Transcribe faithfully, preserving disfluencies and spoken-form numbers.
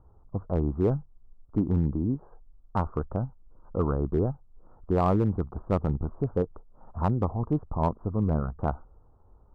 of Asia, the Indies, Africa, Arabia, the islands of the southern Pacific, and the hottest parts of America.